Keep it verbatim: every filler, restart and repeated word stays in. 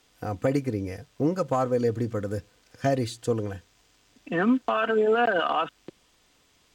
படிக்கிறீங்க. உங்கள் பார்வையில் எப்படிப்படுது? ஹாரிஸ் சொல்லுங்களேன். என் பார்வையில்